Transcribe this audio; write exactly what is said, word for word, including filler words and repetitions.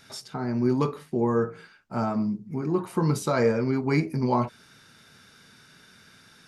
time, we look for um, we look for Messiah, and we wait and watch